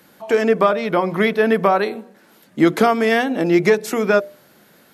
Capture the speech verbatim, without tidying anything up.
to anybody, you don't greet anybody. You come in and you get through that